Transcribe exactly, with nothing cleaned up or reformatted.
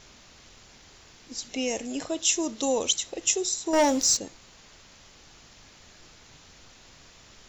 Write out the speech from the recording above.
сбер не хочу дождь хочу солнце